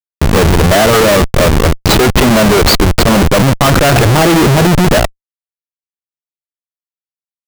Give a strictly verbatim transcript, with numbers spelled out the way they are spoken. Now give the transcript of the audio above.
Was it a matter of, of, of searching under some of the government contract, and how do you how do you do that?